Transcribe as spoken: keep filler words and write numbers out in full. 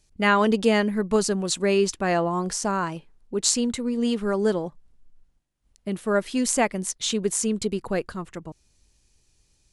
Now and again her bosom was raised by a long sigh, which seemed to relieve her a little, and for a few seconds she would seem to be quite comfortable.